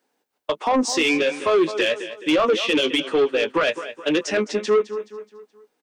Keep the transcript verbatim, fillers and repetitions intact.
Upon seeing their foe's death, the other shinobi caught their breath, and attempted to